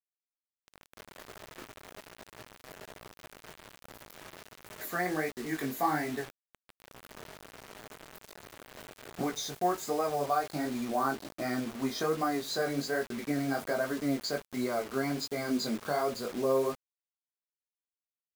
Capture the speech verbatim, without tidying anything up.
frame rate that you can find which supports the level of eye candy you want, and we showed my settings there at the beginning. I've got everything except the uh, grandstands and crowds at low,